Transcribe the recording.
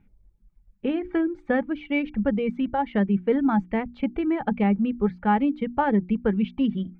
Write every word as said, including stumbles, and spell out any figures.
एह् फिल्म सर्वश्रेश्ठ बदेसी भाशा दी फिल्म आस्तै छित्तिमें अकैडमी पुरस्कारें च भारत दी प्रविश्टी ही।